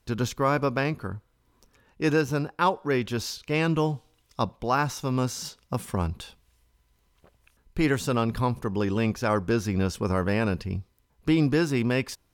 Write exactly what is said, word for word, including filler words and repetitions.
to describe a banker. It is an outrageous scandal, a blasphemous affront. Peterson uncomfortably links our busyness with our vanity. Being busy makes